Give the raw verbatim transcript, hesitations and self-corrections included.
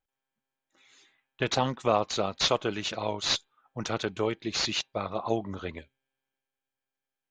Der Tankwart sah zottelig aus und hatte deutlich sichtbare Augenringe.